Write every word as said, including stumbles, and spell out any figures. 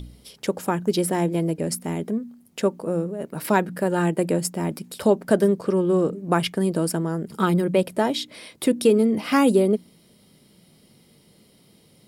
Çok farklı cezaevlerinde gösterdim. Çok e, fabrikalarda gösterdik. TOP Kadın Kurulu Başkanıydı o zaman Aynur Bektaş. Türkiye'nin her yerini